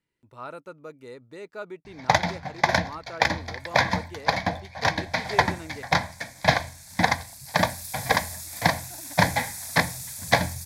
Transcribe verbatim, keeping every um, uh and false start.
ಭಾರತದ್ ಬಗ್ಗೆ ಬೇಕಾಬಿಟ್ಟಿ ನಾಲ್ಗೆ ಹರಿಬಿಟ್ಟು ಮಾತಾಡಿರೋ ಒಬಾಮಾ ಬಗ್ಗೆ ಪಿತ್ತ ನೆತ್ತಿಗೇರಿದೆ ನಂಗೆ.